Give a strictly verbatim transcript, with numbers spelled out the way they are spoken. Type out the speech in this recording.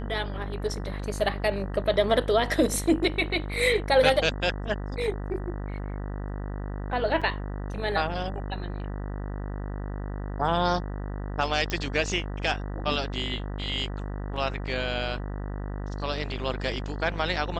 Wah, itu sudah diserahkan kepada mertuaku sendiri. Kalau kakak, kalau kakak gimana Ah, pengalamannya? ah, sama itu juga sih Kak. Kalau di, di keluarga, kalau yang di keluarga ibu kan paling aku